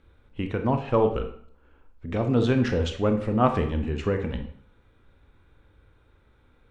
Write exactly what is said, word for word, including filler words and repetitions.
He could not help it. The governor's interest went for nothing in his reckoning.